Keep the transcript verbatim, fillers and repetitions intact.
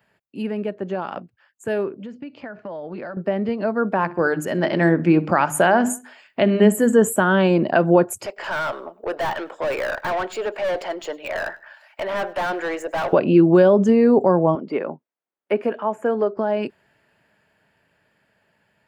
even get the job. So just be careful. We are bending over backwards in the interview process. And this is a sign of what's to come with that employer. I want you to pay attention here and have boundaries about what you will do or won't do. It could also look like